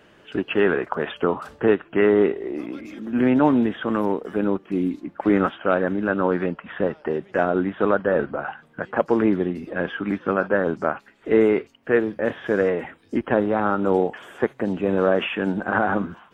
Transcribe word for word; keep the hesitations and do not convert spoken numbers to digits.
Ricevere questo, perché i miei nonni sono venuti qui in Australia nel millenovecentoventisette dall'isola d'Elba, a Capoliveri eh, sull'isola d'Elba, e per essere italiano second generation um,